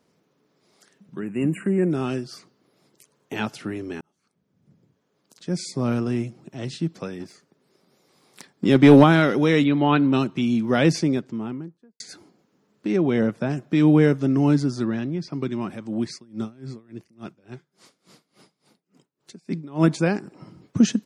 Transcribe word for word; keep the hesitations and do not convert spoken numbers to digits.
Breathe in through your nose, out through your mouth. Just slowly, as you please. You'll be aware where your mind might be racing at the moment. Just be aware of that. Be aware of the noises around you. Somebody might have a whistly nose or anything like that. Just acknowledge that. Push it